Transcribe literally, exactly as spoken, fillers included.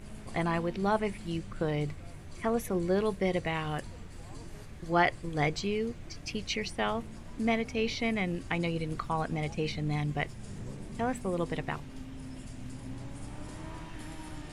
And I would love if you could tell us a little bit about what led you to teach yourself meditation. And I know you didn't call it meditation then, but tell us a little bit about